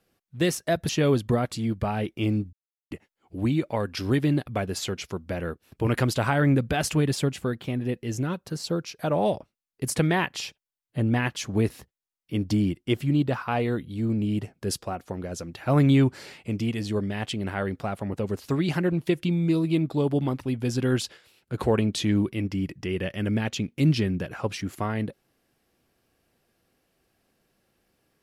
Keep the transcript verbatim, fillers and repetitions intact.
This episode is brought to you by Indeed. We are driven by the search for better. But when it comes to hiring, the best way to search for a candidate is not to search at all. It's to match and match with Indeed. If you need to hire, you need this platform, guys. I'm telling you, Indeed is your matching and hiring platform with over three hundred fifty million global monthly visitors, according to Indeed data, and a matching engine that helps you find